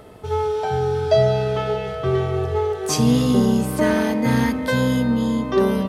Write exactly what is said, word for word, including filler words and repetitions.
小さな君と